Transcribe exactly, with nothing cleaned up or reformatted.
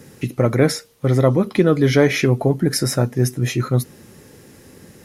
прогресс в разработке надлежащего комплекса соответствующих инструментов.